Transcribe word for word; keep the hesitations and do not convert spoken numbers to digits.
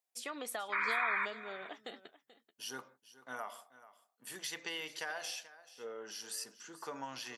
mais ça revient au même... Euh... je, je, alors, vu que j'ai payé cash, euh, je sais plus comment j'ai